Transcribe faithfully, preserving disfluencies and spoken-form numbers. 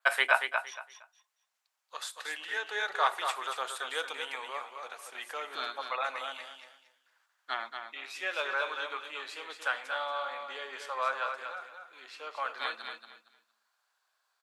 Africa. Australia तो यार काफी छोटा था, ऑस्ट्रेलिया तो नहीं होगा, और अफ्रीका भी उतना बड़ा नहीं है। एशिया लग रहा है मुझे, क्योंकि एशिया में चाइना, इंडिया ये सब आ जाते हैं ना, एशिया कॉन्टिनेंट में।